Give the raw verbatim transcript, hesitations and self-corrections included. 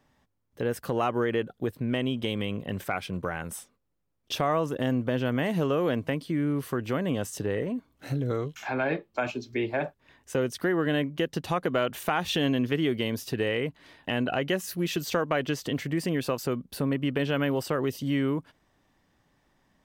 that has collaborated with many gaming and fashion brands. Charles and Benjamin, hello, and thank you for joining us today. Hello. Hello, pleasure to be here. So it's great. We're going to get to talk about fashion and video games today. And I guess we should start by just introducing yourself. So, so maybe, Benjamin, we'll start with you.